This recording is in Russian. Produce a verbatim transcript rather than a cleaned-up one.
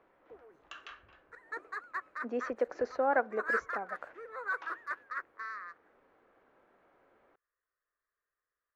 десять аксессуаров для приставок.